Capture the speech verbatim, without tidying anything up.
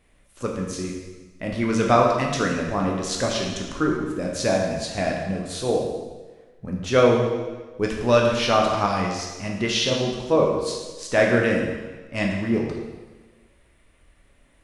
flippancy, and he was about entering upon a discussion to prove that sadness had no soul, when Joe, with bloodshot eyes and disheveled clothes, staggered in and reeled.